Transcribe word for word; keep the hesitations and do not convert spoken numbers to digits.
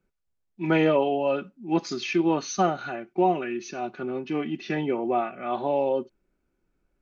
没有，我我只去过上海逛了一下，可能就一天游吧。然后